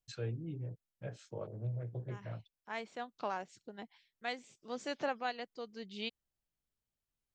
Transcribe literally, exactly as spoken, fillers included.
Isso aí é, é foda, né? É Ai, complicado. ah, esse é um clássico, né? Mas você trabalha todo dia?